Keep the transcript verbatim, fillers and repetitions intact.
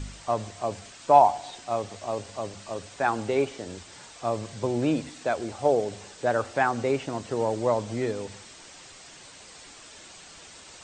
of, of thoughts, of, of, of, of foundations, of beliefs that we hold that are foundational to our worldview.